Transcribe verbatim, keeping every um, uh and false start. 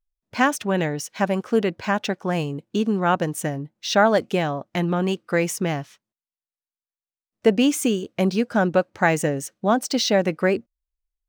Past winners have included Patrick Lane, Eden Robinson, Charlotte Gill, and Monique Gray-Smith. The B C and Yukon Book Prizes wants to share the great